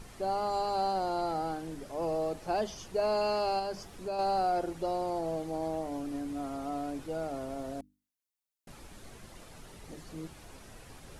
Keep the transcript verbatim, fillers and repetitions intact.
سنگ آتش دست بر دامان مگر.